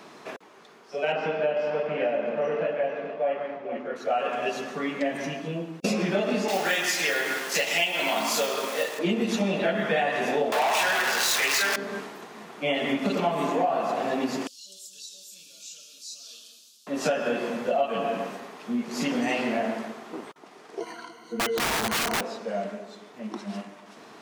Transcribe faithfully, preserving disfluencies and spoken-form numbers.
So that's what, that's what the, uh, the prototype had looked like when we first got it. This is pre-antiquing. We built these little rigs here to hang them on. So in between every badge is a little washer, it's a spacer, and we put them on these rods, and then these inside the, the oven. You can see them hanging there. So there's this badge hanging on.